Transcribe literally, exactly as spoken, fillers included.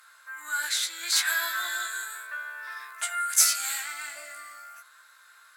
我时常筑前